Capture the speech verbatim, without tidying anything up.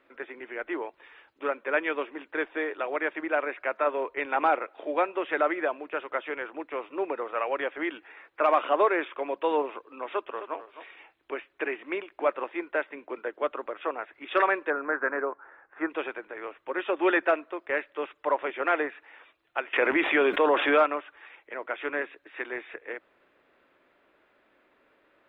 significativo. Durante el año dos mil trece, la Guardia Civil ha rescatado en la mar, jugándose la vida en muchas ocasiones, muchos números de la Guardia Civil, trabajadores como todos nosotros, ¿no? Pues tres mil cuatrocientas cincuenta y cuatro personas, y solamente en el mes de enero ciento setenta y dos. Por eso duele tanto que a estos profesionales al servicio de todos los ciudadanos en ocasiones se les... Eh,